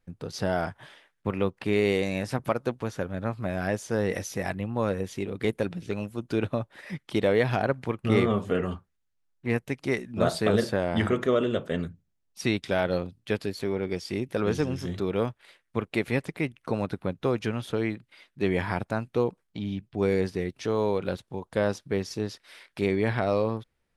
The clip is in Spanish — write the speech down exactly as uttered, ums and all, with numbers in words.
Entonces, ah, por lo que en esa parte, pues al menos me da ese, ese ánimo de decir, ok, tal vez en un futuro quiera viajar, porque No, pero fíjate que, no va- sé, o vale, yo creo sea, que vale la pena. sí, claro, yo estoy seguro que sí, tal Sí, vez en sí, un sí. futuro, porque fíjate que, como te cuento, yo no soy de viajar tanto y pues de hecho las pocas veces que he viajado,